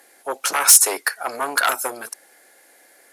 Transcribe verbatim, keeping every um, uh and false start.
or plastic, among other materials.